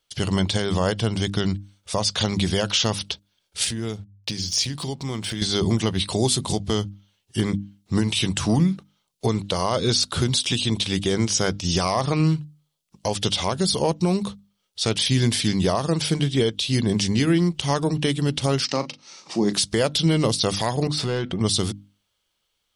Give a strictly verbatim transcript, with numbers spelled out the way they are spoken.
experimentell weiterentwickeln, was kann Gewerkschaft für diese Zielgruppen und für diese unglaublich große Gruppe in München tun. Und da ist künstliche Intelligenz seit Jahren auf der Tagesordnung. Seit vielen, vielen Jahren findet die I T- und Engineering-Tagung der I G Metall statt, wo Expertinnen aus der Erfahrungswelt und aus der